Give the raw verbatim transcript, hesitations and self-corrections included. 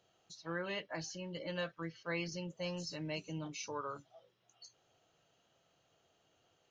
Through it, I seem to end up rephrasing things and making them shorter.